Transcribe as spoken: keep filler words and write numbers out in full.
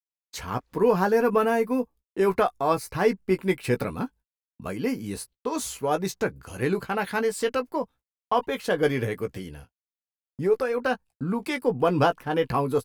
छाप्रो हालेर बनाएको एउटा अस्थायी पिकनिक क्षेत्रमा मैले यस्तो स्वादिष्ट घरेलु खाना खाने सेटअपको अपेक्षा गरिरहेको थिइनँ। यो त एउटा लुकेको बनभात खाने ठाउँ जस्तो!